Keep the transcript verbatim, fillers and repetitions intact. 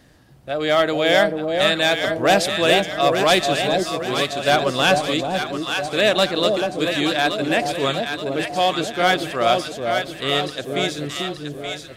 that we are to wear, and at the breastplate of righteousness. We looked at that one last week. Today I'd like to look at, with you at the next one, which Paul describes for us in Ephesians